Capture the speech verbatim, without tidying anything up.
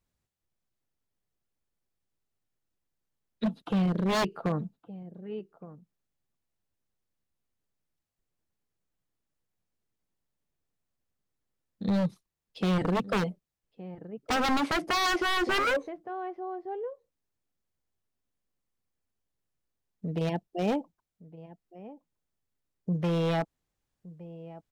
Qué rico, qué rico. Mm, qué rico. Mm, qué rico. ¿Te conoces todo eso ¿Te solo? conoces todo eso solo? Vea pues, Vea pues, vea, vea.